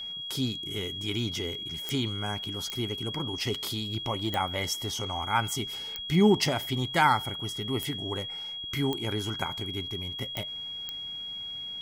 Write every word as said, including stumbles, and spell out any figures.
chi eh, dirige il film, chi lo scrive, chi lo produce e chi poi gli dà veste sonora. Anzi, più c'è affinità fra queste due figure, più il risultato evidentemente è